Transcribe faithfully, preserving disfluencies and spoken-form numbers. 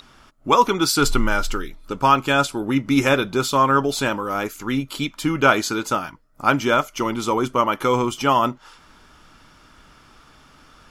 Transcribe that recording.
Welcome to System Mastery, the podcast where we behead a dishonorable samurai three keep two dice at a time. I'm Jeff, joined as always by my co-host John.